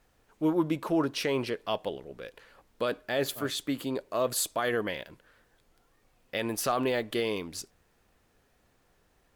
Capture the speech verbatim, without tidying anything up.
It would be cool to change it up a little bit. But as for speaking of Spider-Man and Insomniac Games,